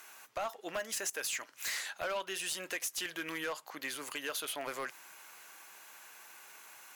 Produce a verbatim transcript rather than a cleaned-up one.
part aux manifestations. Alors des usines textiles de New York où des ouvrières se sont révoltées